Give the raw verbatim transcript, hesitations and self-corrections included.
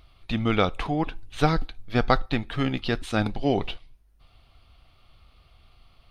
Die Müller tot, sagt, wer backt dem König jetzt sein Brot?